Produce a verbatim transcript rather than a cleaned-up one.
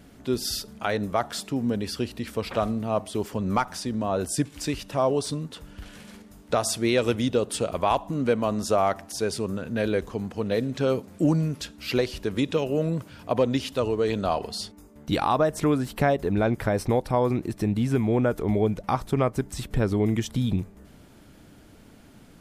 es ein Wachstum, wenn ich es richtig verstanden habe, so von maximal siebzigtausend. Das wäre wieder zu erwarten, wenn man sagt, saisonelle Komponente und schlechte Witterung, aber nicht darüber hinaus. Die Arbeitslosigkeit im Landkreis Nordhausen ist in diesem Monat um rund achthundertsiebzig Personen gestiegen.